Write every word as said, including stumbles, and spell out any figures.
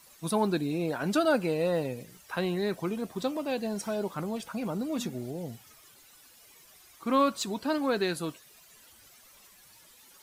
구성원들이 안전하게 다닐 권리를 보장받아야 되는 사회로 가는 것이 당연히 맞는 것이고, 그렇지 못하는 거에 대해서